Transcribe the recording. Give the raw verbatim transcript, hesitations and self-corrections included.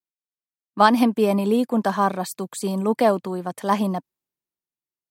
Vanhempieni liikuntaharrastuksiin lukeutuivat lähinnä